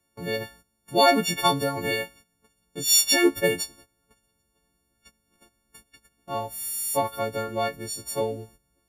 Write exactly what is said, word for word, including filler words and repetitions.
Why would you come down here? It's stupid! Oh fuck, I don't like this at all.